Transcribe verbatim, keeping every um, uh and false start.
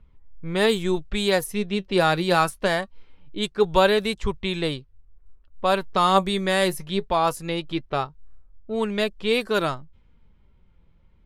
में यूपीऐस्ससी दी त्यारी आस्तै इक ब'रे दी छुट्टी लेई, पर तां बी में इसगी पास नेईं कीता। हून में केह् करां?